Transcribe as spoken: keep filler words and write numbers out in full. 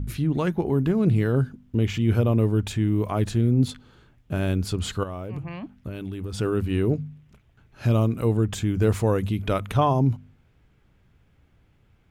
If you like what we're doing here, make sure you head on over to iTunes and subscribe mm-hmm. and leave us a review. Head on over to therefore I geek dot com.